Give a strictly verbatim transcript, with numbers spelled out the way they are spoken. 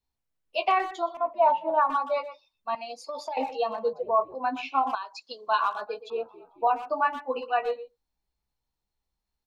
এটার জন্য কি আসলে আমাদের মানে সোসাইটি, আমাদের যে বর্তমান সমাজ কিংবা আমাদের যে বর্তমান পরিবারের